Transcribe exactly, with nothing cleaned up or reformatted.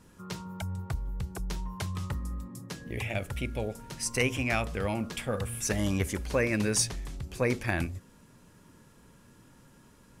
You have people staking out their own turf, saying if you play in this playpen,